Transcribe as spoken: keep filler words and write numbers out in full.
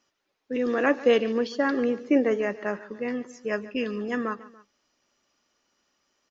Uyu muraperi mushya mu itsinda rya Tuff Gangs yabwiye umunyamakuru.